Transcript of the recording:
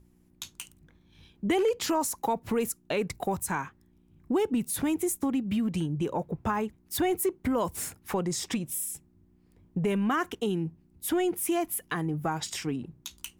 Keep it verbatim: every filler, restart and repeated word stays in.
Daily Trust corporate headquarters wey be twenty-storey building dey occupy twenty plots for the streets. Dem mark im twentieth anniversary.